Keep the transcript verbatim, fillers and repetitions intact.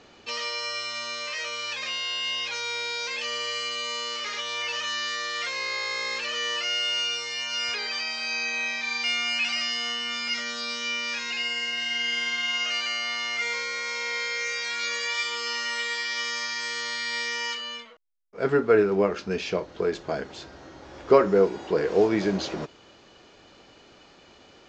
Everybody that works in this shop plays pipes. You've got to be able to play all these instruments.